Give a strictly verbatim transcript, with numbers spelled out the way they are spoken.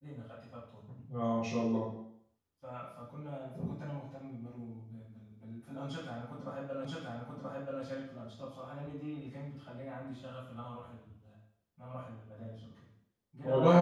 لينا خدت فيها بطولة. اه ما شاء الله. ف... فكنا فكنت انا مهتم برضه ب... بال... بال... في الانشطه، يعني كنت بحب انا الانشطه يعني كنت بحب انا اشارك في الانشطه بصراحه، لان دي اللي كانت بتخليني عندي شغف ان انا اروح ال... ان انا اروح المدارس وكده. جينا بعد والله